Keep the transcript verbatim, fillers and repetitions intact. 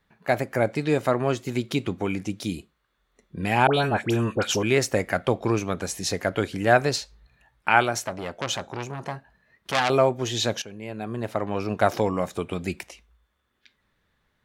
Κάθε κρατήδιο εφαρμόζει τη δική του πολιτική. Με άλλα να κλείνουν τα σχολεία στα εκατό κρούσματα στις εκατό χιλιάδες, άλλα στα διακόσια κρούσματα και άλλα όπως η Σαξονία να μην εφαρμόζουν καθόλου αυτό το δείκτη.